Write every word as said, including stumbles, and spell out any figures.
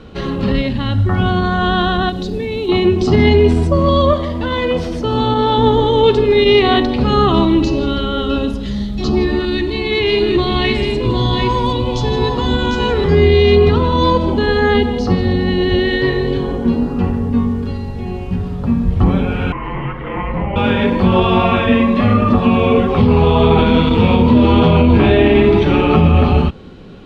They have wrapped me in tinsel and sold me at counters, tuning my song to the ring of their tin. When I find you, oh child of the